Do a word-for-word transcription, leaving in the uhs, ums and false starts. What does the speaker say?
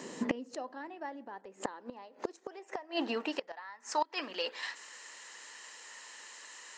कई चौंकाने वाली बातें सामने आई। कुछ पुलिसकर्मी ड्यूटी के दौरान सोते मिले